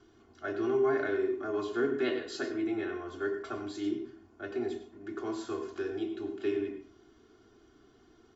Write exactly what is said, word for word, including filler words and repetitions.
I don't know why I, I was very bad at sight reading and I was very clumsy. I think it's because of the need to play with